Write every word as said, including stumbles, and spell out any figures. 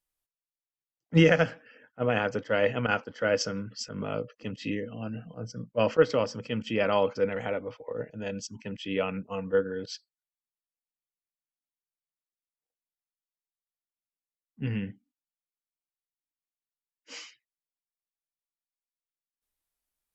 Yeah, I might have to try. I'm gonna have to try some some uh, kimchi on on some. Well, first of all, some kimchi at all because I never had it before, and then some kimchi on on burgers. Hmm.